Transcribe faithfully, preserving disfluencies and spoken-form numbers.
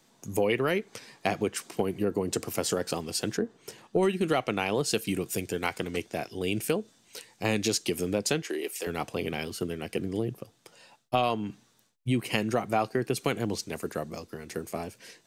Void Right, at which point you're going to Professor X on the Sentry. Or you can drop a Nihilus if you don't think they're not going to make that lane fill, and just give them that Sentry if they're not playing a Nihilus and they're not getting the lane fill. Um, you can drop Valkyrie at this point. I almost never drop Valkyrie on turn five.